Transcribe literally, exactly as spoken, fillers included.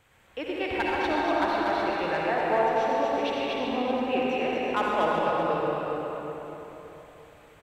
এদিকে ঢাকা সহ আশেপাশের এলাকায় বজ্রসহ বৃষ্টির সম্ভাবনা দিয়েছে আবহাওয়া দপ্তর।